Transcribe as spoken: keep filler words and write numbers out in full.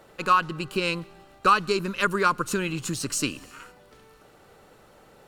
God to be king. God gave him every opportunity to succeed.